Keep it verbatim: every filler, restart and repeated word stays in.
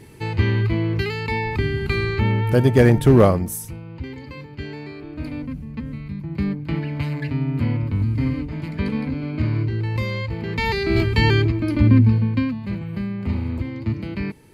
Then you get into runs.